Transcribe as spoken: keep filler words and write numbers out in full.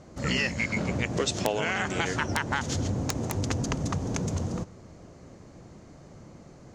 Yeah. Where's Paulo in here?